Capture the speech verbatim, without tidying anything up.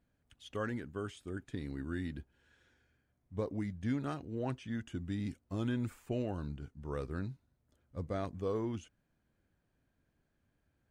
Starting at verse thirteen, we read, "But we do not want you to be uninformed, brethren, about those